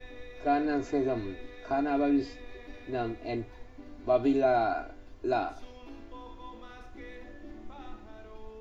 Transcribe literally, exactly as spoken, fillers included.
Kanasegam, Kanabis Nam and Babila La.